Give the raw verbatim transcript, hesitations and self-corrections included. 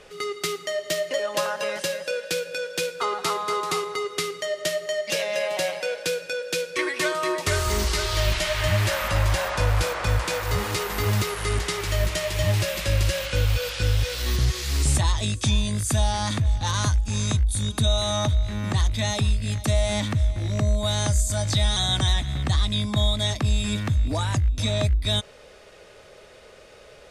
仲いいって噂じゃない、何もないわけが